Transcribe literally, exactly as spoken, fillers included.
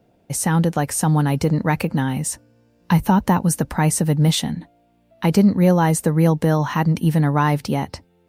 It sounded like someone I didn't recognize. I thought that was the price of admission. I didn't realize the real bill hadn't even arrived yet.